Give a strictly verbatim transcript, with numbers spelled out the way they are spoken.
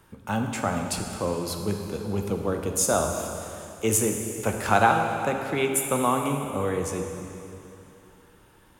I'm trying to pose with the, with the work itself. Is it the cutout that creates the longing, or is it